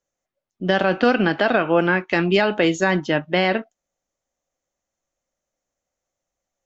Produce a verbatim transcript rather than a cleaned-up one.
De retorn a Tarragona canvià el paisatge verd